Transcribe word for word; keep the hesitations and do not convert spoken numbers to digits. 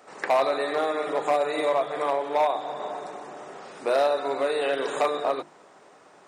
قال الإمام البخاري رحمه الله: باب بيع الخلق